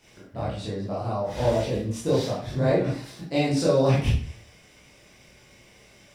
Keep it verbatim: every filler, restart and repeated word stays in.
docuseries about how all that shit and still sucks, right? And so like